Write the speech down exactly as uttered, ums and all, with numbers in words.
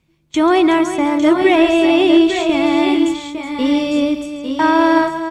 Join our celebrations, it's a